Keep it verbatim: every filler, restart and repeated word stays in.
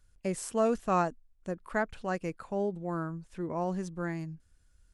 a slow thought that crept like a cold worm through all his brain.